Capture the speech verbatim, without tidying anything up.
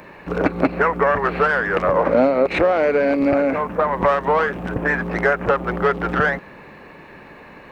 Kilgore was there, you know. Uh, that's right, and... Uh, I told some of our boys to see that you got something good to drink.